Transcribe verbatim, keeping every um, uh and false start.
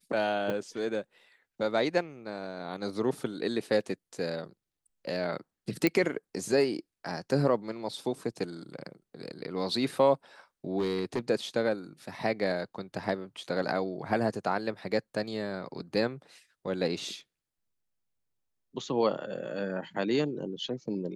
ف اسمه ايه ده؟ فبعيدا آه، عن الظروف اللي فاتت، آه، آه، تفتكر ازاي هتهرب من مصفوفة ال... ال- الوظيفة وتبدأ تشتغل في حاجة كنت حابب تشتغل، او هل هتتعلم حاجات تانية قدام ولا ايش؟ بص، هو آه، حاليا انا شايف ان